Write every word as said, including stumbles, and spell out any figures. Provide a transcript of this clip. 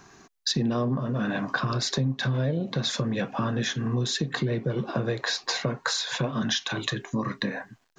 Sie nahm an einem Casting teil, das vom japanischen Musiklabel Avex Trax veranstaltet wurde.